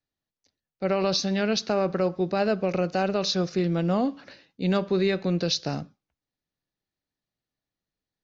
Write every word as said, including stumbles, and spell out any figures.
Però la senyora estava preocupada pel retard del seu fill menor i no podia contestar.